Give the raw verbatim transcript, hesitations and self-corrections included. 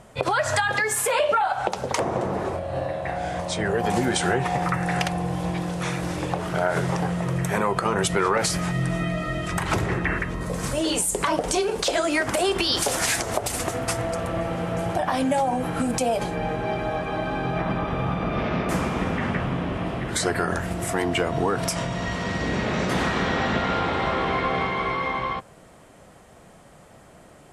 Push Doctor Saybrook! So you heard the news, right? Uh, Anna O'Connor's been arrested. Please, I didn't kill your baby. But I know who did. Looks like our frame job worked.